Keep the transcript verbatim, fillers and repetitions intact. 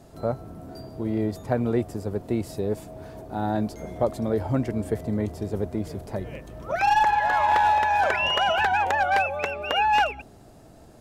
We use ten litres of adhesive and approximately one hundred fifty metres of adhesive tape.